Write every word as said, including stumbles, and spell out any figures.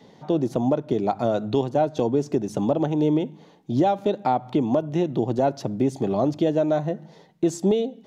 तो दिसंबर के दो हज़ार चौबीस के दिसंबर महीने में या फिर आपके मध्य दो हज़ार छब्बीस में लॉन्च किया जाना है। इसमें